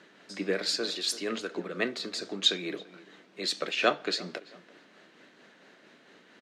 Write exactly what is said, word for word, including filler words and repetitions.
diverses gestions de cobrament sense aconseguir-ho. És per això que s'interessa.